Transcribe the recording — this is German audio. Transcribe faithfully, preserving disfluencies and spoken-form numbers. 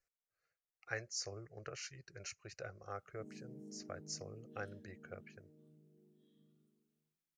Ein Zoll Unterschied entspricht einem A-Körbchen, zwei Zoll einem B-Körbchen.